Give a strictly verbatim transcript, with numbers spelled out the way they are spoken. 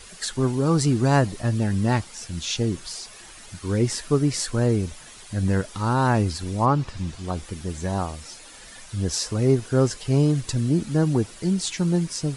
cheeks were rosy red, and their necks and shapes gracefully swayed, and their eyes wantoned like the gazelle's. And the slave girls came to meet them with instruments of